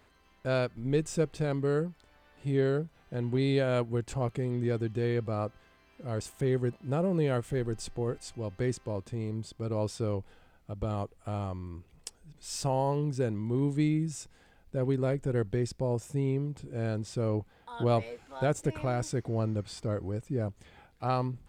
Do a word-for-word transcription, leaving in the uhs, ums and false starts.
uh, mid-September here, and we uh, were talking the other day about our favorite, not only our favorite sports, well, baseball teams, but also about um, songs and movies that we like that are baseball themed. And so, All well, that's the classic one to start with. Yeah. Um,